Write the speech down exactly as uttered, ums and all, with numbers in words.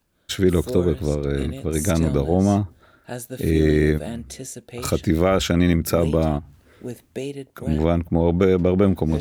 שביעי לאוקטובר כבר, כבר הגענו דרומה. החטיבה שאני נמצא בה, כמובן, כמו הרבה, בהרבה מקומות